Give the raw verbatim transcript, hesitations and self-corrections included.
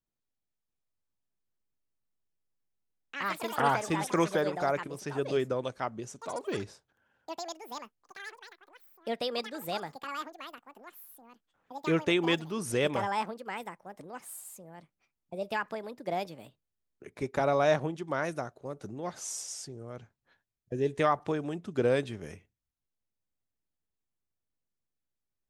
Ah, se eles Ah, se eles trouxerem um cara que não seja doidão da cabeça, talvez. Eu tenho medo do Zema. Eu tenho medo do Zema. Aquele cara lá é ruim demais da conta, nossa senhora. Eu tenho medo do Zema. Aquele cara lá é ruim demais da conta, nossa senhora. Mas ele tem um apoio muito grande, velho. Aquele cara lá é ruim demais da conta, nossa senhora. Mas ele tem um apoio muito grande, velho.